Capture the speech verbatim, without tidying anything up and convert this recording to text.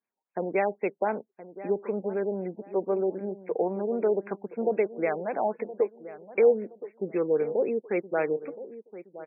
Hani, gerçekten yapımcıların, müzik babalarının, işte, onların böyle kapısında bekleyenler artık çok ev stüdyolarında iyi kayıtlar yapıp